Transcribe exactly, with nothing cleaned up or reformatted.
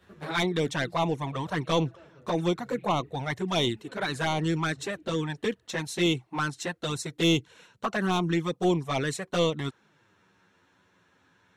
Các anh đều trải qua một vòng đấu thành công. Cộng với các kết quả của ngày thứ Bảy thì các đại gia như Manchester United, Chelsea, Manchester City, Tottenham, Liverpool và Leicester đều